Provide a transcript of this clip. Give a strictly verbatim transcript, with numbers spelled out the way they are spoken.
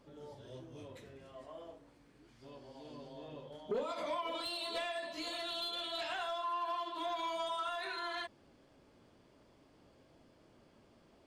وحملت الأرض